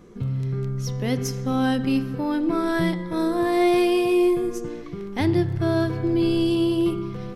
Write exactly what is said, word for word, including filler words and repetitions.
spreads far before my eyes, and above me